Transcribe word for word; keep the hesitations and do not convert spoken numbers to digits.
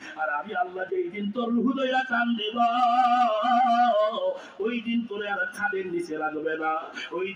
আর আমি আল্লাহ যেই দিন তোর রূহ দইরা টান দেব ওই দিন তোরে আর খাদের নিচে লাগবে না। ওই